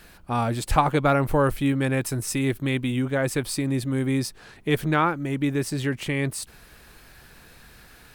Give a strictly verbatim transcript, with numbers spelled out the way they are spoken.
uh, just talk about them for a few minutes and see if maybe you guys have seen these movies. If not, maybe this is your chance